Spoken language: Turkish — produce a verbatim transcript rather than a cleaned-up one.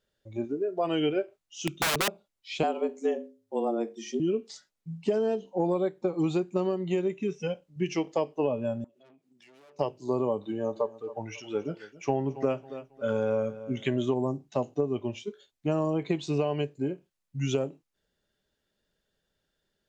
girdiğini bana göre sütlü ya da şerbetli olarak düşünüyorum. Genel olarak da özetlemem gerekirse birçok tatlı var yani. Dünya tatlıları var. Dünya tatlıları konuştuk zaten. Çoğunlukla e, ülkemizde olan tatlıları da konuştuk. Genel olarak hepsi zahmetli, güzel.